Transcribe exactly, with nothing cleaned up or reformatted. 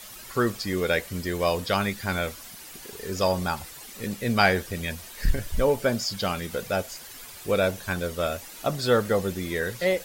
prove to you what I can do, while Johnny kind of is all mouth, in, in my opinion. No offense to Johnny, but that's what I've kind of uh, observed over the years. It,